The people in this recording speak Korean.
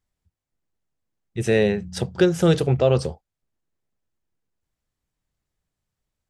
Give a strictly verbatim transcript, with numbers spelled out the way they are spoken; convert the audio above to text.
이제 접근성이 조금 떨어져.